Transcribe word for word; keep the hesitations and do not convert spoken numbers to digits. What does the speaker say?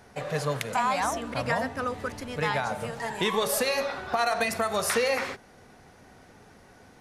resolver. Ai, é sim, obrigada tá pela oportunidade, Obrigado. viu, Daniel? E você, parabéns pra você.